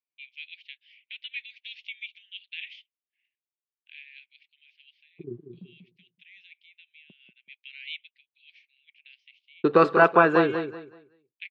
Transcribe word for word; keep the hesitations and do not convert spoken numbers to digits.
E vai gostar. Eu também gosto dos times do Nordeste. É, eu gosto como essa você gosta. Tem três aqui da minha, da minha Paraíba que eu gosto muito de assistir. Tu torce pra quais aí?